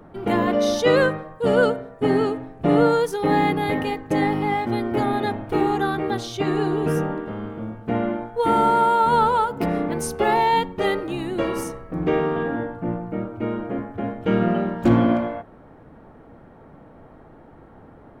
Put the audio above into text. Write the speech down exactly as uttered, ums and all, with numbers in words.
Got shoes when I get to heaven, gonna put on my shoes, walk and spread the news.